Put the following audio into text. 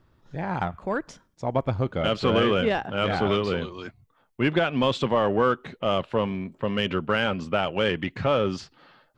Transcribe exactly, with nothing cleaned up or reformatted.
Yeah. Court. It's all about the hookups. Absolutely. Right? Yeah. Absolutely. Yeah, absolutely. We've gotten most of our work uh, from from major brands that way because